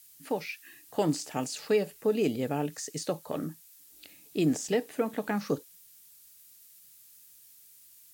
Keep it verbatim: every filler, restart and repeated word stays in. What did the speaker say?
Fors, konsthallschef på Liljevalchs i Stockholm. Insläpp från klockan sjutton.